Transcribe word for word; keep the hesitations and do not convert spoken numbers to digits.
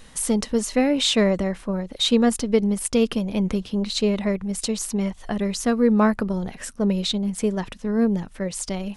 Cint was very sure, therefore, that she must have been mistaken in thinking she had heard Mister Smith utter so remarkable an exclamation as he left the room that first day.